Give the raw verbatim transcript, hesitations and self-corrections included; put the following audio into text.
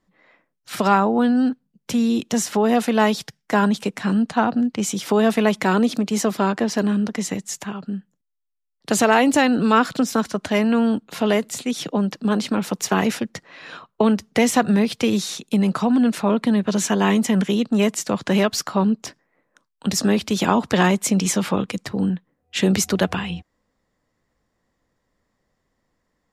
Frauen, die das vorher vielleicht gar nicht gekannt haben, die sich vorher vielleicht gar nicht mit dieser Frage auseinandergesetzt haben. Das Alleinsein macht uns nach der Trennung verletzlich und manchmal verzweifelt. Und deshalb möchte ich in den kommenden Folgen über das Alleinsein reden, jetzt wo auch der Herbst kommt. Und das möchte ich auch bereits in dieser Folge tun. Schön bist du dabei.